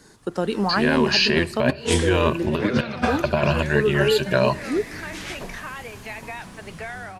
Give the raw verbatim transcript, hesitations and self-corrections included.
في طريق معين Geo was لحد ما shaped by يوصلوا Hugo للي lived هو about a hundred years ago.